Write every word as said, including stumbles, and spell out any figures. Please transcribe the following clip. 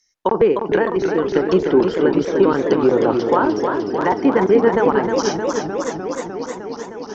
o bé reedicions de títols l'edició anterior dels quals dati de més de deu anys.